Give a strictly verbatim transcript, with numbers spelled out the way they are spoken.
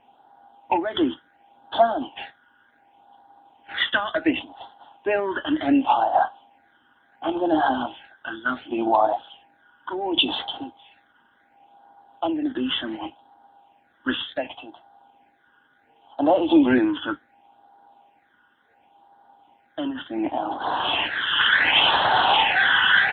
Already, plan it. Start a business. Build an empire. I'm going to have a lovely wife. Gorgeous kids. I'm going to be someone. Respected. And there isn't room for anything else.